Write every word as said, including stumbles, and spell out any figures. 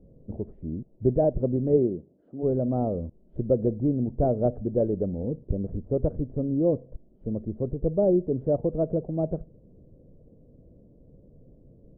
חופשי. בדעת רבי מאיר, שמואל אמר שבגגין מותר רק בדלת אמות, כי המחיצות החיצוניות שמקיפות את הבית הן שייכות רק לקומה התחתונה.